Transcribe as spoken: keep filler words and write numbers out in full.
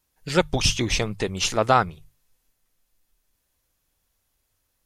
że puścił się tymi śladami.